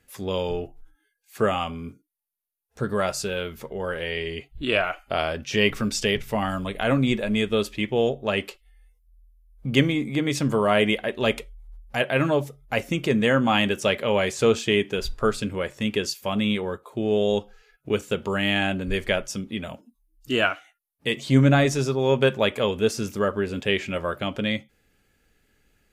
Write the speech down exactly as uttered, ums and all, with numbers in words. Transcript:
flow from Progressive or a yeah uh, Jake from State Farm. Like, I don't need any of those people. Like, give me give me some variety. I, like, I, I don't know if I think in their mind it's like, oh, I associate this person who I think is funny or cool with the brand, and they've got some, you know, yeah, it humanizes it a little bit. Like, oh, this is the representation of our company.